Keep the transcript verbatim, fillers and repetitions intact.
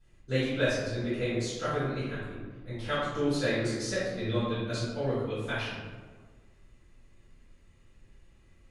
Lady Blessington became extravagantly happy, and Count d'Orsay was accepted in London as an oracle of fashion.